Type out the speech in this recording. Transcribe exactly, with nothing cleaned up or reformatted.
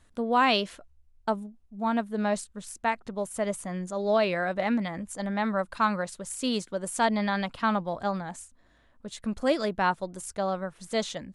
the wife of one of the most respectable citizens, a lawyer of eminence and a member of Congress, was seized with a sudden and unaccountable illness, which completely baffled the skill of her physician.